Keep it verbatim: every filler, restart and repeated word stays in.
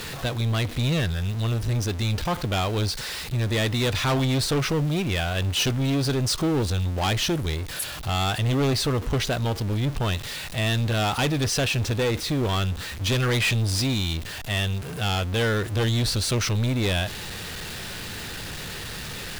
that we might be in. And one of the things that Dean talked about was, you know, the idea of how we use social media, and should we use it in schools, and why should we? Uh, and he really sort of pushed that multiple viewpoint. And uh, I did a session today too on Generation Z and uh, their their use of social media.